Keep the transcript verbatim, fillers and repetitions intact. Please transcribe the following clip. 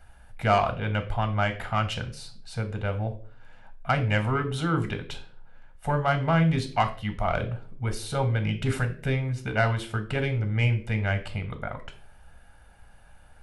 God, and upon my conscience, said the devil, I never observed it, for my mind is occupied with so many different things that I was forgetting the main thing I came about.